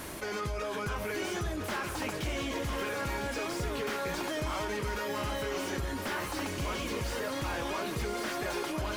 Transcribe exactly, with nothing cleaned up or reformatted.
intoxicated. I don't even know why I'm facing. One two step, I one two step, one